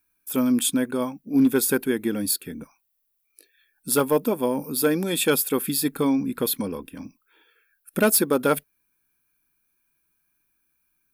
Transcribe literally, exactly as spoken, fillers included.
Astronomicznego Uniwersytetu Jagiellońskiego. Zawodowo zajmuje się astrofizyką i kosmologią. W pracy badawczej